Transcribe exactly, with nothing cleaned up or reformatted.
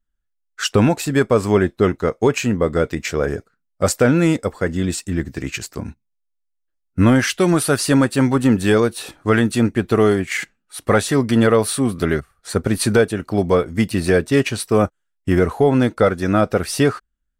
что мог себе позволить только очень богатый человек. Остальные обходились электричеством. «Ну и что мы со всем этим будем делать, Валентин Петрович?» — спросил генерал Суздалев, сопредседатель клуба «Витязи Отечества» и верховный координатор всех